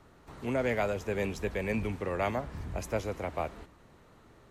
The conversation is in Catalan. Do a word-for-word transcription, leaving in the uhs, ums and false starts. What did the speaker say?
Una vegada esdevens dependent d'un programa, estàs atrapat.